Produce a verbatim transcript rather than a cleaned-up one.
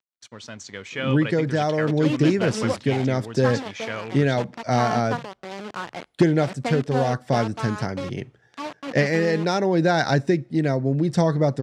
more sense to go show. Rico Dowdle and Lloyd Davis is good enough to, you know, uh, good enough to tote the rock five to ten times a game. And, and not only that, I think, you know, when we talk about the